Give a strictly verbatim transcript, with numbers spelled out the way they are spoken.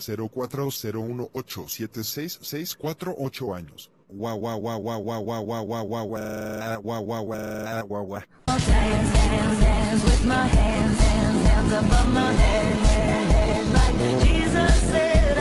cero cuatro cero uno ocho siete seis seis cuatro ocho años. Guau guau guau guau guau guau guau guau guau guau guau guau guau guau. Dance, dance, dance with my hands, hands, hands above my head, head, head, like Jesus said.